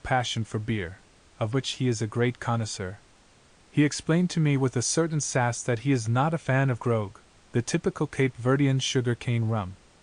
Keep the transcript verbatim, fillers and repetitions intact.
passion for beer, of which he is a great connoisseur. He explained to me with a certain sass that he is not a fan of grog, the typical Cape Verdean sugar cane rum,